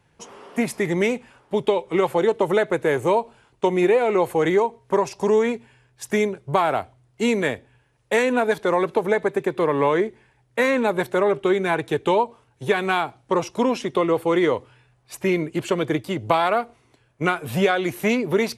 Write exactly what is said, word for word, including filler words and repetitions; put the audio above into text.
Τη στιγμή που το λεωφορείο, το βλέπετε εδώ, το μοιραίο λεωφορείο προσκρούει στην μπάρα. Είναι ένα δευτερόλεπτο, βλέπετε και το ρολόι, ένα δευτερόλεπτο είναι αρκετό για να προσκρούσει το λεωφορείο στην υψομετρική μπάρα, να διαλυθεί, βρίσκει